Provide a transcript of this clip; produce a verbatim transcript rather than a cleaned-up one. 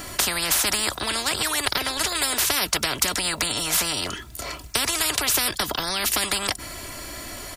Curious City want to let you in on a little-known fact about W B E Z. eighty-nine percent of all our funding